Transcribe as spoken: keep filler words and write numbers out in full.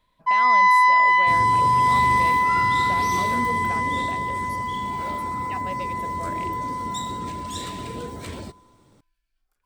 balance still where if I came off of it, that other goes back to the Avengers. Definitely think it's important.